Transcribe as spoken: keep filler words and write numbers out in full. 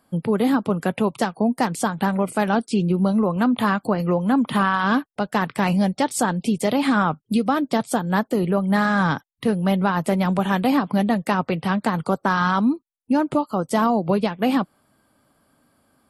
ผู้ได้รับผลกระทบจากโครงการสร้างทางรถไฟล้อจีนอยู่เมืองหลวงน้ำทาแขวงหลวงน้ำทาประกาศขายเงินจัดสรรที่จะได้รับอยู่บ้านจัดสรรนาเตยล่วงหน้าถึงแม้ว่าจะยังบ่ทันได้รับเงินดังกล่าวเป็นทางการก็ตามย้อนพวกเขาเจ้าบ่อยากได้รับ